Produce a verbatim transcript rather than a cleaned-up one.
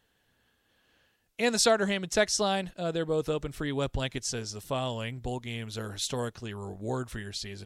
And the Starter Heyman text line, uh, they're both open for you. Wet Blanket says the following. Bowl games are historically a reward for your season.